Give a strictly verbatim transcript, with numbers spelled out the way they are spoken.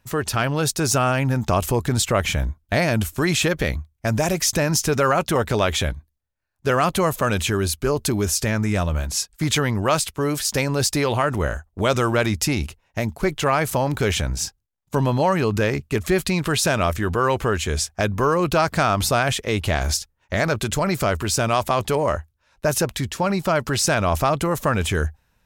for timeless design and thoughtful construction, and free shipping, and that extends to their outdoor collection. Their outdoor furniture is built to withstand the elements, featuring rust-proof stainless steel hardware, weather-ready teak, and quick-dry foam cushions. For Memorial Day, get fifteen percent off your Burrow purchase at burrow.com slash ACAST and up to twenty-five percent off outdoor. That's up to twenty-five percent off outdoor furniture